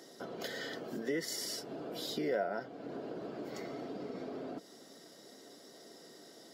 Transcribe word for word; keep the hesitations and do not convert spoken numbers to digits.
This here